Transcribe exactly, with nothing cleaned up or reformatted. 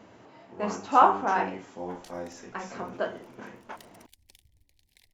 There's twelve, right? Four, five, six, I counted. Seven, eight, nine.